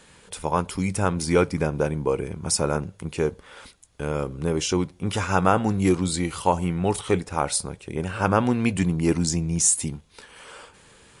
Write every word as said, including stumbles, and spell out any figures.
اتفاقا توییت هم زیاد دیدم در این باره، مثلا اینکه نوشته بود اینکه هممون یه روزی خواهیم مرد خیلی ترسناکه، یعنی هممون میدونیم یه روزی نیستیم.